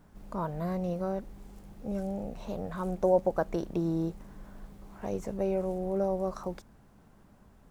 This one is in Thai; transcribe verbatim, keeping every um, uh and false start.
ก่อนหน้านี้ก็ยังเห็นทำตัวปกติดีใครจะไปรู้เลยว่าเขา